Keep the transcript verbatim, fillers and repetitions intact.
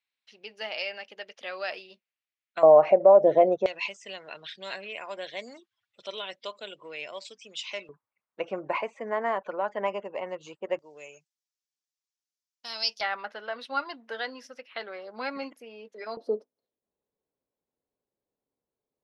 في البيت زهقانة كده بتروّقي. آه، أحب أقعد أغني كده باحس لمّا أبقى مخنوقة أوي أقعد أغني، فاطلّع الطاقة اللي جوايا، آه صوتي مش حلو، لكن باحس إن أنا طلّعت negative energy كده جوايا. فاهماكِ عامةً، لأ مش مهم تغني صوتِك حلو يعني، المهم أنتِ تبقي مبسوطة.